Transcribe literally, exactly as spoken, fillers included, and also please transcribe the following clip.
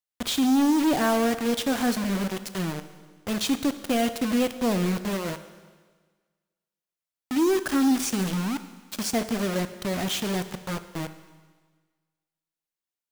But she knew the hour at which her husband would return, and she took care to be at home in her work. "You will come and see him?" she said to the rector as she left the apartment.